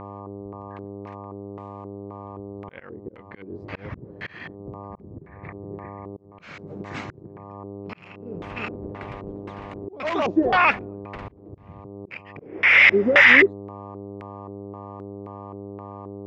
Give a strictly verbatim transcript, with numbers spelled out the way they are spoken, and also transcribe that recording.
There we go, good as new. Oh, shit! Fuck! Is that you?